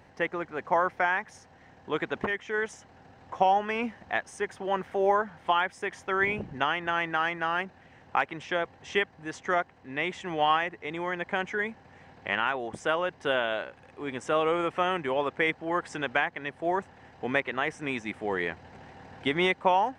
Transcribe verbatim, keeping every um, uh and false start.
take a look at the Carfax, look at the pictures, call me at six one four, five six three, nine nine nine nine. I can ship, ship this truck nationwide, anywhere in the country, and I will sell it. Uh, we can sell it over the phone, do all the paperwork, send it back and forth. We'll make it nice and easy for you. Give me a call,